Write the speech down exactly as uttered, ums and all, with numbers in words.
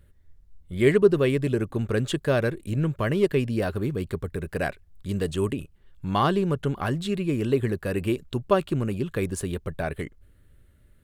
எழுபது வயதில் இருக்கும் பிரெஞ்சுக்காரர் இன்னும் பணய கைதியாகவே வைக்கப்பட்டிருக்கிறார், இந்த ஜோடி மாலி மற்றும் அல்ஜீரிய எல்லைகளுக்கு அருகே துப்பாக்கி முனையில் கைது செய்யப்பட்டார்கள்.